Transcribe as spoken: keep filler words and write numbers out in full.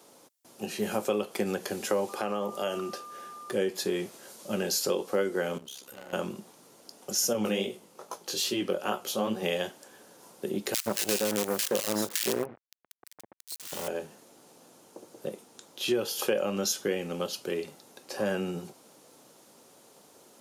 if you have a look in the control panel and go to uninstall programs, um, there's so many Toshiba apps on here that you can't with any of them fit on the screen. So they just fit on the screen. There must be ten,